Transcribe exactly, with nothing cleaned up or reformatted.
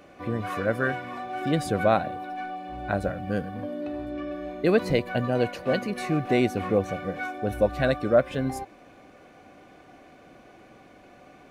Appearing forever, Theia survived as our moon. It would take another twenty-two days of growth on Earth, with volcanic eruptions